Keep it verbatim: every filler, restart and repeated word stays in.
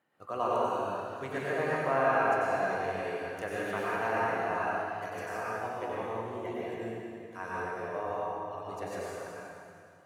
แล้วก็เราคุยกันได้ครับว่าจะจะเดินทางได้หรือว่าอยากจะสร้างห้องเป็นห้องที่ใหญ่ขึ้นทางแล้วก็พร้อมที่จะสนับสนุน